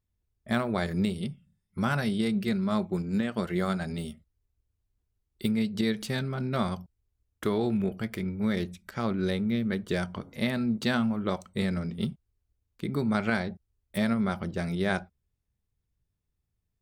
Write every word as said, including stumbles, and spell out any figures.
En owacho ni man aye gin ma obun neko Riona ni inge jericen manok to omuke ki ngwec ka olenge me jako en jang olok enoni ki gumarac en omako jang yat.